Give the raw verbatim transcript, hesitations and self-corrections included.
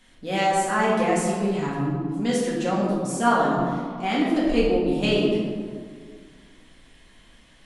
Yes, I guess you could have him if Mister Jones will sell him, and if the pig will behave.